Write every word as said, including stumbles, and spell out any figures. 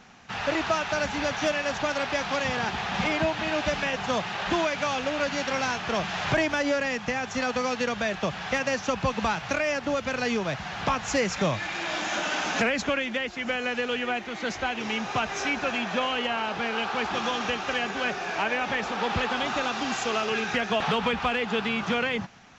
Ribalta la situazione la squadra bianconera in un minuto e mezzo, due gol uno dietro l'altro, prima Llorente, anzi l'autogol di Roberto e adesso Pogba. Tre a due per la Juve, pazzesco. Crescono i decibel dello Juventus Stadium, impazzito di gioia per questo gol del tre a due. Aveva perso completamente la bussola l'Olympiacos dopo il pareggio di Llorente.